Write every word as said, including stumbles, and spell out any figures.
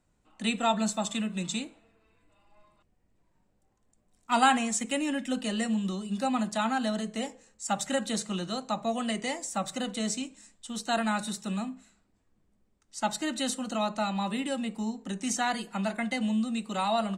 Three problems first unit నుంచి. అలానే second యూనిట్లోకి వెళ్లే ముందు ఇంకా మన ఛానల్ ఎవరైతే సబ్స్క్రైబ్ చేసుకోలేదో తప్పకుండా అయితే సబ్స్క్రైబ్ చేసి చూస్తారని ఆశిస్తున్నాం. సబ్స్క్రైబ్ చేసుకున్న తర్వాత మా వీడియో మీకు ప్రతిసారి అందరికంటే ముందు మీకు రావాలను